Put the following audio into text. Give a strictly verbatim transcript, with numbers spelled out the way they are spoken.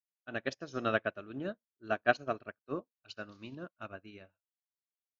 En aquesta zona de Catalunya, la casa del rector es denomina abadia.